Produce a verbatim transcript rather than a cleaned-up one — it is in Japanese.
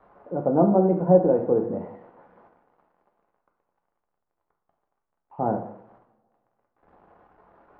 なんか何万年か早くなりそうですね。はい。